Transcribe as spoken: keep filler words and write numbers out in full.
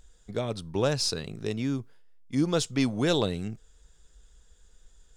God's blessing, then you you must be willing